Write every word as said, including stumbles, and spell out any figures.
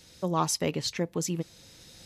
The Las Vegas Strip was even